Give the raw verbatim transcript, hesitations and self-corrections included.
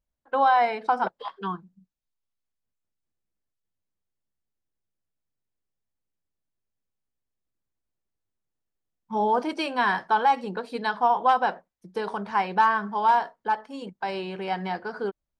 ด้วยข้อสังเกตหน่อยโหที่จริงอ่ะตอนแรกหญิงก็คิดนะเพราะว่าแบบจะเจอคนไทยบ้างเพราะว่ารัฐที่หญิงไปเรียนเนี่ยก็คือ